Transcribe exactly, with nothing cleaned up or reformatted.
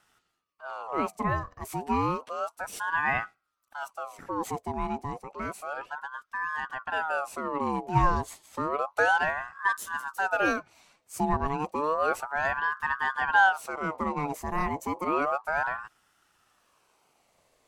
Nuestro siguiente estacional. Estas cosas también en esta clase aprenden sobre Dios, sobre Tara, máximas, etcétera. Sino para que todos se puedan aprender de hablar sobre el programa solar, etcétera.